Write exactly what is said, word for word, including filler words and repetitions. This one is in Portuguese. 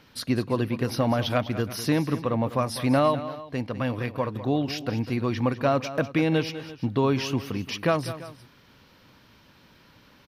Seguida a qualificação mais rápida de sempre para uma fase final. Tem também o recorde de golos, trinta e dois marcados, apenas dois sofridos. Caso